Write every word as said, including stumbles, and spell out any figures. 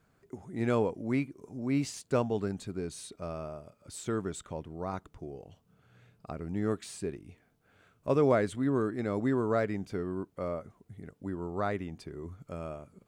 You know, we we stumbled into this uh, service called Rockpool out of New York City. Otherwise, we were, you know, we were riding to, uh, you know, we were riding to uh,